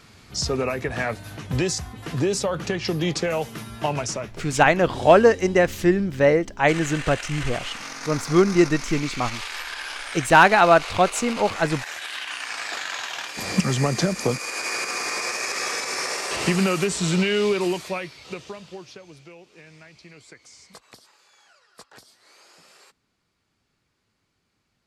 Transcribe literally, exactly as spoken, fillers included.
so that I can have this, this architectural detail on my side. Für seine Rolle in der Filmwelt eine Sympathie herrscht. Sonst würden wir das hier nicht machen. Ich sage aber trotzdem auch, also... There's my template. Even though this is new, it'll look like the front porch that was built in nineteen oh six.